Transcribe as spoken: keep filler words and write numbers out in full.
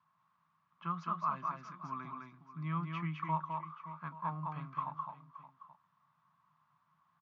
Joseph Isaac Schooling, Neo Tree Cock, and Ong Peng Kong.